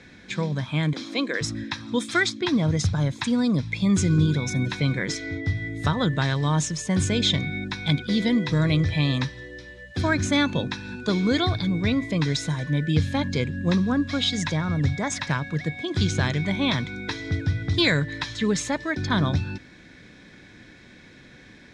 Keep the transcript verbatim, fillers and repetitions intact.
Control the hand and fingers will first be noticed by a feeling of pins and needles in the fingers, followed by a loss of sensation and even burning pain. For example, the little and ring finger side may be affected when one pushes down on the desktop with the pinky side of the hand. Here, through a separate tunnel,